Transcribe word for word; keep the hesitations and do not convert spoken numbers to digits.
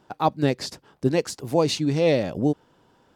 Up next, the next voice you hear will